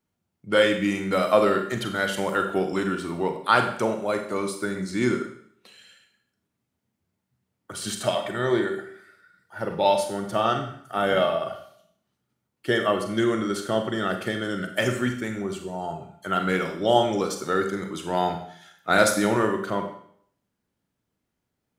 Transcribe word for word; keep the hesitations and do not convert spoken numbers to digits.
They being the other international air quote leaders of the world. I don't like those things either. I was just talking earlier. I had a boss one time. I uh, came. I was new into this company, and I came in, and everything was wrong. And I made a long list of everything that was wrong. I asked the owner of a company.